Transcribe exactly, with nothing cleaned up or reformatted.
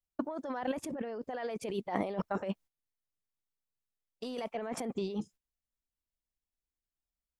Yo puedo tomar leche, pero me gusta la lecherita en los cafés. Y la crema chantilly.